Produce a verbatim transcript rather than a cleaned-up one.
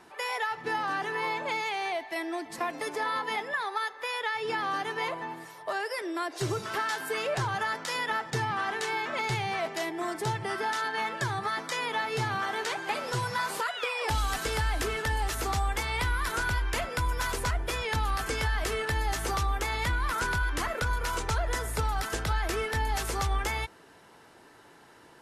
तेरा प्यार वे तेनू छड़ जावे नवा तेरा यार वे ओए किन्ना झूठा सी यारा तेरा प्यार वे तेनू छड़ जावे नवा तेरा यार वे तेनू ना साडी याद आई वे सोहणिया तेनू ना साडी याद आई वे सोहणिया मैं रो रो बरसोच पाई वे सोहणे